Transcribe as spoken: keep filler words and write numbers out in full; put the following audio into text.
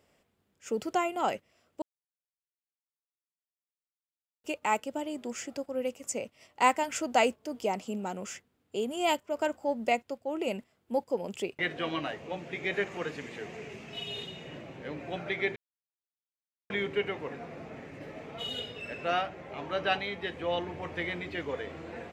শুধু তাই নয়, একেবারেই দূষিত করে রেখেছে একাংশ দায়িত্ব জ্ঞানহীন মানুষ। এ নিয়ে এক প্রকার ক্ষোভ ব্যক্ত করলেন মুখ্যমন্ত্রী। জমানায় কমপ্লিকেটেড করেছে বিষয়টা এবং কমপ্লিকেটেড করে। এটা আমরা জানি যে জল উপর থেকে নিচে করে